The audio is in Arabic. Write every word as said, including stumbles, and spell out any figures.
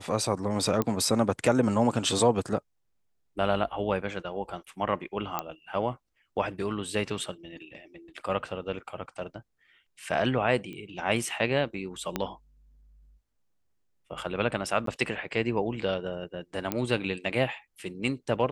في اسعد الله مساءكم، بس انا بتكلم ان هو ما كانش ظابط، لا. لا لا لا، هو يا باشا ده هو كان في مرة بيقولها على الهوا. واحد بيقول له ازاي توصل من ال... من الكاركتر ده للكاركتر ده. فقال له عادي، اللي عايز حاجة بيوصل لها. فخلي بالك، انا ساعات بفتكر الحكاية دي واقول ده ده ده, ده نموذج للنجاح في ان انت